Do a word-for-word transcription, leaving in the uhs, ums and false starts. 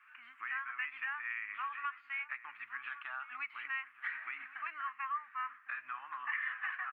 Oui, bah oui, c'était... Georges Marchais. Avec mon petit pull jacquard. Louis de Funès. Oui. Vous pouvez nous en faire un ou pas? euh, Non, non, déjà...